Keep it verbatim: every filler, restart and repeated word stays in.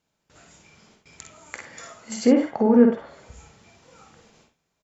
здесь курят